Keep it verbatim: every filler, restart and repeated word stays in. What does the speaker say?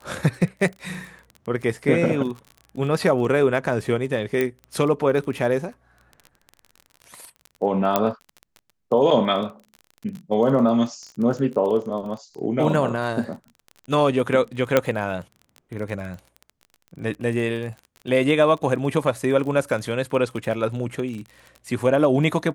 Porque es que uno se aburre de una canción y tener que solo poder escuchar esa. O nada. Todo o nada. O bueno, nada más. No es ni todo, es nada más una, una o nada. nada. No, yo creo, yo creo que nada. Yo creo que nada. Le, le, le he llegado a coger mucho fastidio a algunas canciones por escucharlas mucho y si fuera lo único que